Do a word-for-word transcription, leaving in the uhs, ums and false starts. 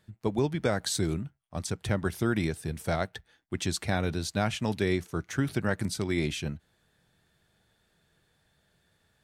But we'll be back soon, on September thirtieth, in fact, which is Canada's National Day for Truth and Reconciliation.